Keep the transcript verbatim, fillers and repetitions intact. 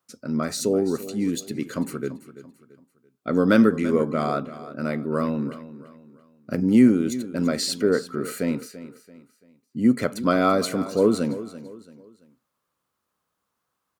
and my soul refused to be comforted. I remembered you, O God, and I groaned. I mused, and my spirit grew faint. You kept my eyes from closing.